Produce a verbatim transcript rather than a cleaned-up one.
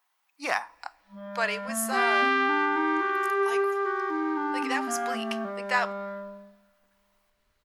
Yeah. But it was, uh, like, like, that was bleak. Like, that,